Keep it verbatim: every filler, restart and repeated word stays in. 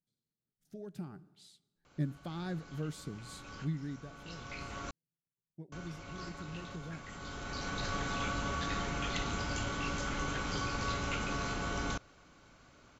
Four times in five verses, we read that phrase. What, what is it? What are we to make of that?